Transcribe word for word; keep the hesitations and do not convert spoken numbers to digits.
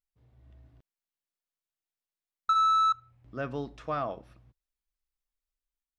Level twelve.